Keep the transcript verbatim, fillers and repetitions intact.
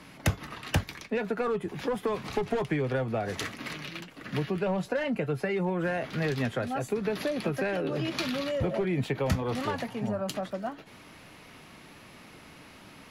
Як то кажуть, просто по попі його треба вдарити. Бо тут де гостреньке, то це його вже нижня частина. А тут де цей, то це до корінчика воно росте. Нема таких зараз, Саша, так?